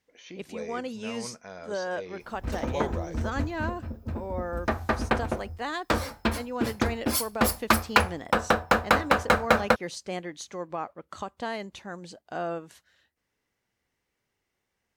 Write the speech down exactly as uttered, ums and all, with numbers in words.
If you want to use the ricotta in lasagna or stuff like that, then you want to drain it for about fifteen minutes. And that makes it more like your standard store-bought ricotta in terms of